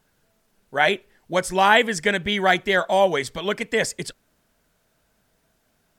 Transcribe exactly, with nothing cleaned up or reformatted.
right? What's live is going to be right there always. But look at this. It's